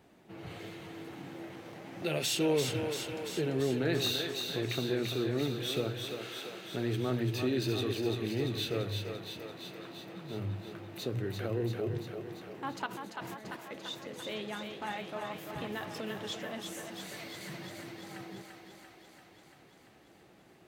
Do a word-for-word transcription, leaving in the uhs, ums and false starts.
that I saw in a real mess when I come down to the room. So, and his mum in tears as I was walking in. So, um, it's not very palatable. How tough, how tough, how tough to see a young player go off in that sort of distress?